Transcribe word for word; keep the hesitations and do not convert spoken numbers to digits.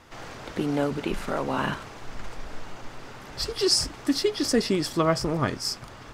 to be nobody for a while. She just did she just say she used fluorescent lights?